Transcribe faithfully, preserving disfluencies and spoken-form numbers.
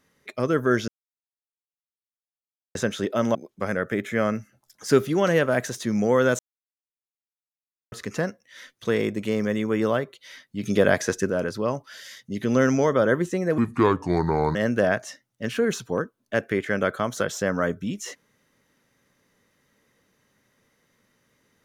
other versions essentially unlocked behind our Patreon. So if you want to have access to more of that content, play the game any way you like, you can get access to that as well. You can learn more about everything that we've got going on and that, and show your support at patreon.com slash samurai beat.